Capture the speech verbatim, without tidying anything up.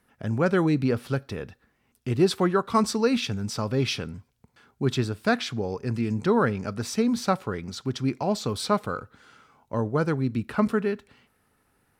And whether we be afflicted, it is for your consolation and salvation, which is effectual in the enduring of the same sufferings which we also suffer, or whether we be comforted,